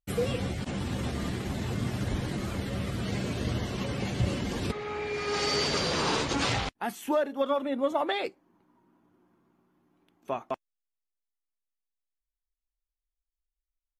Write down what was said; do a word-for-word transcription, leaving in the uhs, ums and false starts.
I swear it was not me. It was not me. Fuck.